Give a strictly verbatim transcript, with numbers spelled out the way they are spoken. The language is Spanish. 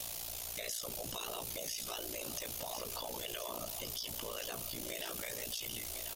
es ocupada principalmente por Cobreloa, equipo de la Primera B de Chile.